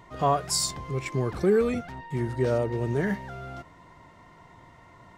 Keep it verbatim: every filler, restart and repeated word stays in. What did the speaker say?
pots much more clearly. You've got one there.